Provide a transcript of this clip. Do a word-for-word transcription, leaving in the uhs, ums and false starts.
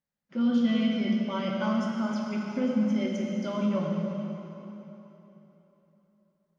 Negotiated by Alaska's Representative Do Young.